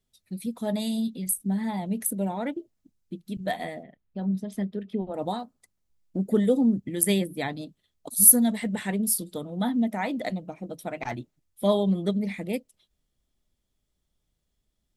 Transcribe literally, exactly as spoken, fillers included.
ففي قناة اسمها ميكس بالعربي، بتجيب بقى كام مسلسل تركي ورا بعض، وكلهم لذاذ يعني. خصوصا انا بحب حريم السلطان، ومهما تعد انا بحب اتفرج عليه، فهو من ضمن الحاجات.